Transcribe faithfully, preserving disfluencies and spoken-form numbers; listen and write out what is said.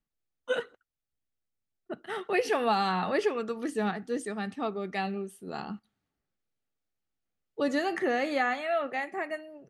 为什么啊？为什么都不喜欢，就喜欢跳过甘露寺啊？我觉得可以啊，因为我感觉它跟